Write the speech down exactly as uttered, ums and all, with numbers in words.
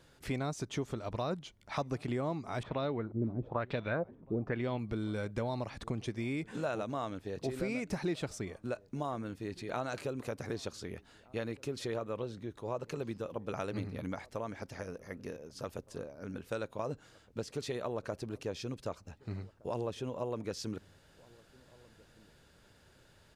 في ناس تشوف الأبراج حظك اليوم عشرة من عشرة كذا، وانت اليوم بالدوام راح تكون كذي. لا لا ما أعمل فيها شيء. وفي تحليل شخصية. لا ما أعمل فيها شيء، أنا أكلمك عن تحليل شخصية. يعني كل شيء هذا رزقك وهذا كله بيد رب العالمين. م- يعني مع احترامي حتى حق سالفة علم الفلك وهذا، بس كل شيء الله كاتب لك يا شنو بتاخذه، م- والله شنو الله مقسم لك.